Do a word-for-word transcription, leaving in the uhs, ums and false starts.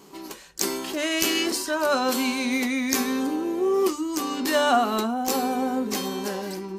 It's a case of you, darling.